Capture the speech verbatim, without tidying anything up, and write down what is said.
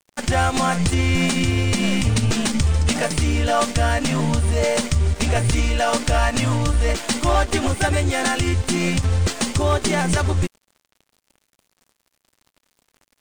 Jamati, ikasila ukaniuze, ikasila ukaniuze, koti musamenya na liti, koti azakupi